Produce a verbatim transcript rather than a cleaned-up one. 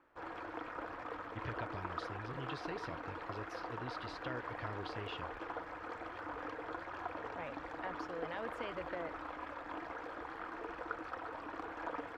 you pick up on those things and you just say something, because it's at least you start a conversation. Right, absolutely. And I would say that the